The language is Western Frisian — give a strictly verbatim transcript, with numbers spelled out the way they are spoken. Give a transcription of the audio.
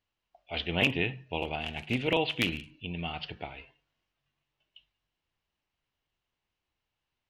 As gemeente wolle wy in aktive rol spylje yn de maatskippij.